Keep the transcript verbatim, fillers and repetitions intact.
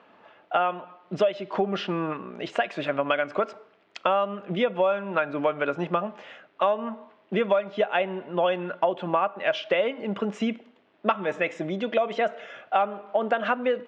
ähm, solche komischen, ich zeige es euch einfach mal ganz kurz. Ähm, wir wollen, nein, so wollen wir das nicht machen. Ähm, wir wollen hier einen neuen Automaten erstellen. Im Prinzip machen wir das nächste Video, glaube ich, erst. Ähm, und dann haben wir